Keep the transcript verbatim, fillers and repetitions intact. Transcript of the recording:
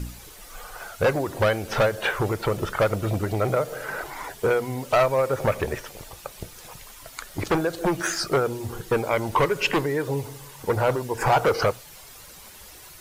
Na gut, mein Zeithorizont ist gerade ein bisschen durcheinander, ähm, aber das macht ja nichts. Ich bin letztens ähm, in einem College gewesen und habe über Vaterschaft